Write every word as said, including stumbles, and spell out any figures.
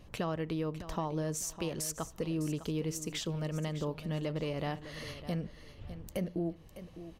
klarer de å betale spelskatter i olika jurisdiktioner men ändå kunna leverera en, en, en